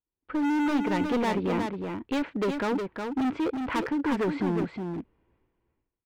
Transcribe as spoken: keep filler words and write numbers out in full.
फैनो नायग्रा गेलारिया एफ डेकआव मोनसे थाखो गोजौसिन